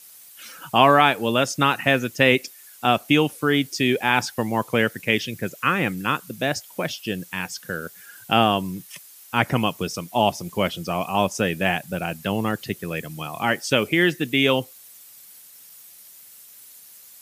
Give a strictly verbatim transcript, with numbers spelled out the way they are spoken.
All right. Well, let's not hesitate. Uh, feel free to ask for more clarification because I am not the best question asker. Um, I come up with some awesome questions. I'll, I'll say that, but I don't articulate them well. All right. So here's the deal.